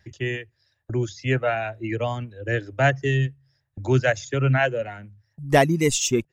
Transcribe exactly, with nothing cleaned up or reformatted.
که روسیه و ایران رغبت گذشته رو ندارن. دلیلش چیه؟